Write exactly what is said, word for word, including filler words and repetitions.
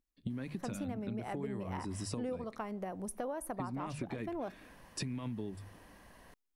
خمسين بالمئة بالمئة ليغلق عند مستوى سبعة عشر ألفا.